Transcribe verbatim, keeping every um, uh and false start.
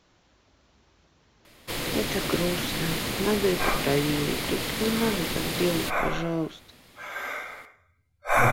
Это грустно. Надо это проверить. Тут не надо так делать, пожалуйста.